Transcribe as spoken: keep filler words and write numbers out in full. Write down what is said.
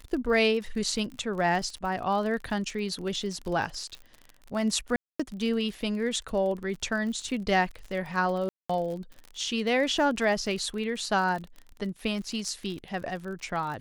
the brave who sink to rest, by all their country's wishes blessed. When spring with dewy fingers cold returns to deck their hallowed mold, she there shall dress a sweeter sod than fancy's feet have ever trod.